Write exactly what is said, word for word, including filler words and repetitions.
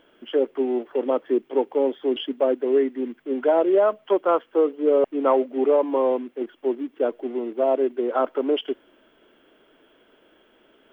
concertul formației Proconsul și By the Way din Ungaria. Tot astăzi inaugurăm expoziția cu vânzare de artă meșteșugă